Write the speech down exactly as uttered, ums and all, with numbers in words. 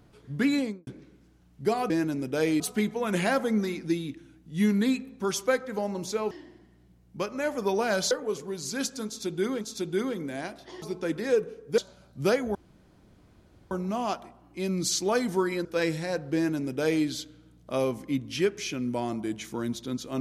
being God in the days, people, and having the, the unique perspective on themselves. But nevertheless, there was resistance to doing to doing that. That they did, they were not in slavery, and they had been in the days of Egyptian bondage, for instance,